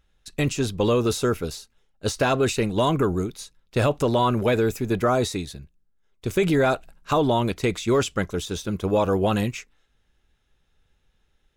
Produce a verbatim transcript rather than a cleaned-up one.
inches below the surface, establishing longer routes to help the lawn weather through the dry season. To figure out how long it takes your sprinkler system to water one inch,